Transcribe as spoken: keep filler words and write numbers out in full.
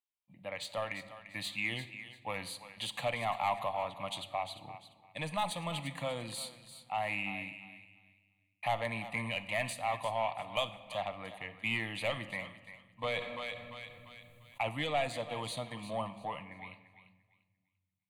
that I started this year was just cutting out alcohol as much as possible. And it's not so much because I have anything against alcohol. I love to have liquor, beers, everything. But I realized that there was something more important to me.